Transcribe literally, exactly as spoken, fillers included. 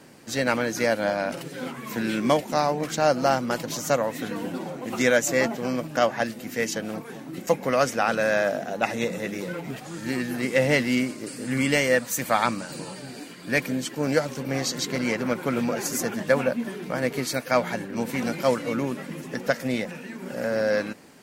جينا عملنا زيارة في الموقع وإن شاء الله ما باش نسرعوا في الدراسات ونلقاو حل كيفاش إنه يفكوا العزلة على الأحياء هذه لأهالي الولاية بصفة عامة. لكن شكون يحدثوا ماهيش إشكالية، هذوما كل مؤسسات الدولة وإحنا كيفاش نلقاو حل مفيد، نلقاو الحلول التقنية.